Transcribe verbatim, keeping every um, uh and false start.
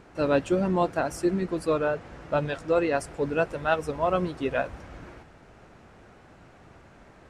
توجه ما تأثیر می‌گذارد و مقداری از قدرت مغز ما را می‌گیرد.